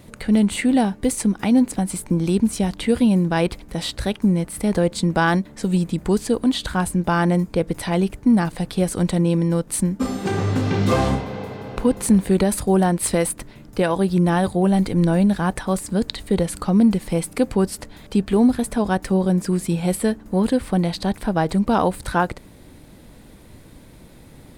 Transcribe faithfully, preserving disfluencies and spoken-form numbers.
können Schüler bis zum einundzwanzigsten Lebensjahr thüringenweit das Streckennetz der Deutschen Bahn sowie die Busse und Straßenbahnen der beteiligten Nahverkehrsunternehmen nutzen. Putzen für das Rolandsfest. Der Original Roland im neuen Rathaus wird für das kommende Fest geputzt. Diplom-Restauratorin Susi Hesse wurde von der Stadtverwaltung beauftragt.